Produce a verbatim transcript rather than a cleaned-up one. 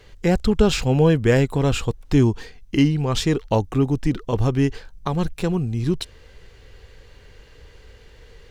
এতটা সময় ব্যয় করা সত্ত্বেও এই মাসের অগ্রগতির অভাবে আমার কেমন নিরুৎ